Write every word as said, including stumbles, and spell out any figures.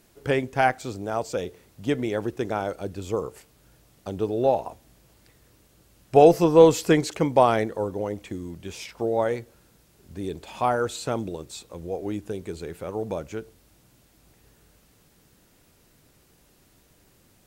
paying taxes and now say, give me everything I, I deserve under the law. Both of those things combined are going to destroy the entire semblance of what we think is a federal budget.